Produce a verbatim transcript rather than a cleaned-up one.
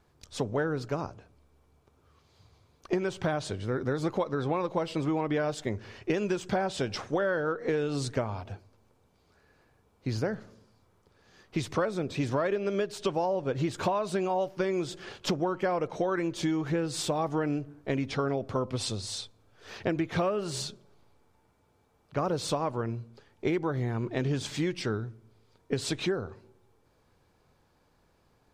So where is God? In this passage, there, there's, the, there's one of the questions we want to be asking. In this passage, where is God? He's there. He's present. He's right in the midst of all of it. He's causing all things to work out according to His sovereign and eternal purposes. And because God is sovereign, Abraham and his future is secure.